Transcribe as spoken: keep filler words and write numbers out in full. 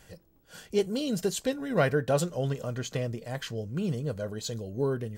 It means that Spin Rewriter doesn't only understand the actual meaning of every single word in